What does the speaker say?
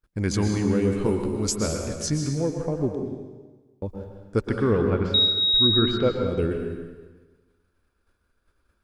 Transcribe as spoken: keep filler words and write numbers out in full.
and his only ray of hope was that it seemed more probable that the girl had escaped through her stepmother.